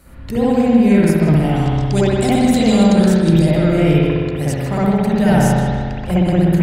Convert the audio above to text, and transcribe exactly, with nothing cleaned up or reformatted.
Billion years from now, when everything on Earth we've ever made has crumbled to dust, and when the